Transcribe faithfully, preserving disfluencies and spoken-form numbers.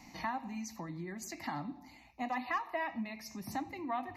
Have these for years to come, and I have that mixed with something rather